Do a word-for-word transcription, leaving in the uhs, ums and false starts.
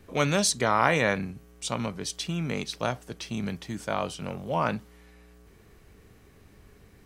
When this guy and some of his teammates left the team in two thousand one,